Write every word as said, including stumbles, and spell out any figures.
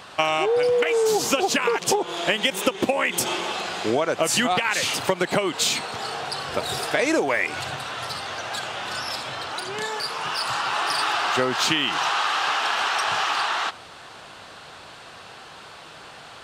Up and makes the shot and gets the point. What a touch. You got it from the coach. The fadeaway. Zhou Qi.